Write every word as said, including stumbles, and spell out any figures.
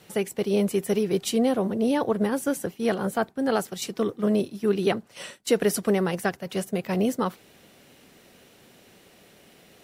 Experienței țării vecine, România, urmează să fie lansat până la sfârșitul lunii iulie. Ce presupune mai exact acest mecanism?